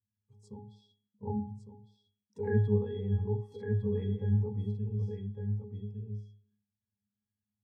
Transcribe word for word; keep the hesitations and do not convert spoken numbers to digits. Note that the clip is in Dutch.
soms om soms te uiten wat je in gelooft, te uiten wat je denkt dat beter is, wat je denkt dat beter is.